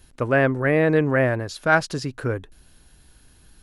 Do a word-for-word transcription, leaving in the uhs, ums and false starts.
The lamb ran and ran as fast as he could.